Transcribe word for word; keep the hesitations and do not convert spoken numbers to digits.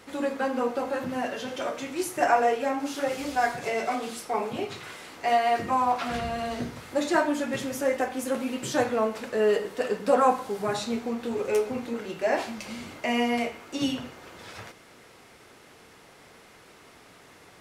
w których będą to pewne rzeczy oczywiste, ale ja muszę jednak o nich wspomnieć, bo no chciałabym, żebyśmy sobie taki zrobili przegląd dorobku właśnie Kultur, Kulturligę. I